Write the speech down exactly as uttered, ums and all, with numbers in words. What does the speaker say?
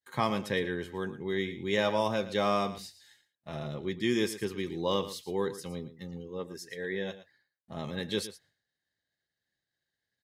commentators. We're, we we have all have jobs. Uh, we do this because we love sports and we and we love this area. Um, and it just